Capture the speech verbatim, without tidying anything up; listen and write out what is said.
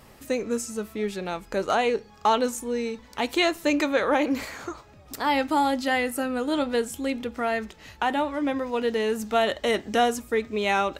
I think this is a fusion of, because I honestly, I can't think of it right now. I apologize, I'm a little bit sleep deprived. I don't remember what it is, but it does freak me out.